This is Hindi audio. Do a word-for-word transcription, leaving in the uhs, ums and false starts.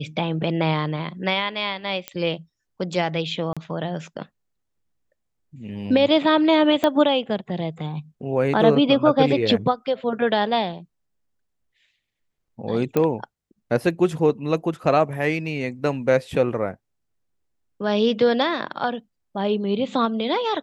इस टाइम पे नया नया नया नया है ना, इसलिए कुछ ज्यादा ही शो ऑफ हो रहा है उसका। हम्म। मेरे सामने हमेशा बुराई करता रहता है। वही और तो, अभी देखो कैसे नकली है। चिपक के फोटो डाला है। भाई वही तो। साहब। ऐसे कुछ हो, मतलब कुछ खराब है ही नहीं, एकदम बेस्ट चल रहा है। वही तो ना। और भाई मेरे सामने ना यार